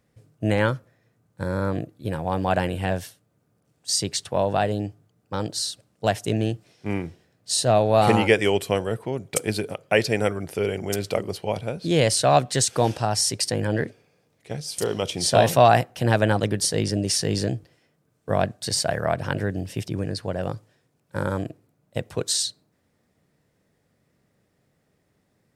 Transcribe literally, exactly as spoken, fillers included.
now. Um, you know, I might only have six, twelve, eighteen months left in me. Mm. So uh, can you get the all-time record? Is it eighteen thirteen winners Douglas White has? Yeah, so I've just gone past sixteen hundred. Okay, it's very much inside. So if I can have another good season this season, ride, just say ride one hundred fifty winners, whatever, um, it puts